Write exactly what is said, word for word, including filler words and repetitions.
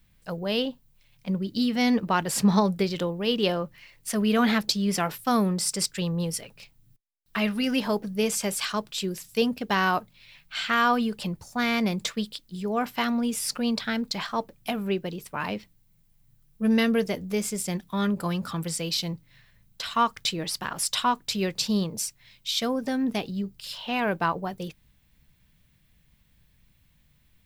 away. And we even bought a small digital radio so we don't have to use our phones to stream music. I really hope this has helped you think about how you can plan and tweak your family's screen time to help everybody thrive. Remember that this is an ongoing conversation. Talk to your spouse, talk to your teens. Show them that you care about what they